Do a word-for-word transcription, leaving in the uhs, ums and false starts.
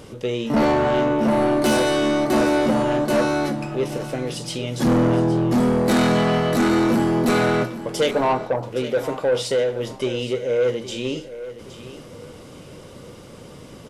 B nine, nine, nine, nine, with the fingers to change. We're taking on a completely different chord. Say it was D to A to G.